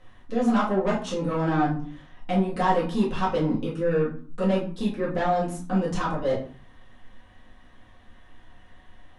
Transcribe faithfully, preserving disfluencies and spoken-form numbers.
There's an awful ruction going on, and you gotta keep hopping if you're gonna keep your balance on the top of it.